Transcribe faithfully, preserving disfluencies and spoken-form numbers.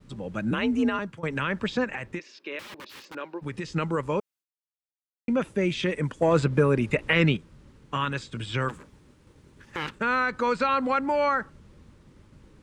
But ninety-nine point nine percent at this scale, with this number, with this number of votes, prima facie implausibility to any honest observer. Uh, it goes on one more.